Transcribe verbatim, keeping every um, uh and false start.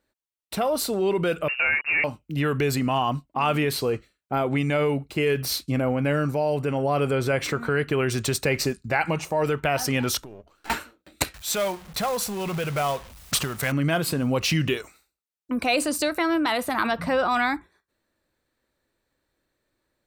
Tell us a little bit about, oh, you're a busy mom, obviously. Uh, we know kids, you know, when they're involved in a lot of those extracurriculars, it just takes it that much farther past the end of school. So tell us a little bit about Stewart Family Medicine and what you do. Okay, so Stewart Family Medicine, I'm a co-owner